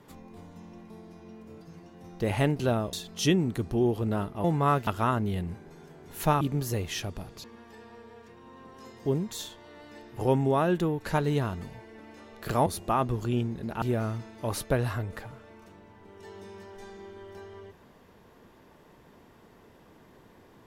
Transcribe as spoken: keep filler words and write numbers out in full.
Der Händler Djinn geborener Omar Aranien, Fa ibn Sey Schabat. Und Romualdo Caleano, Graus Barberin in Adia aus Belhanca.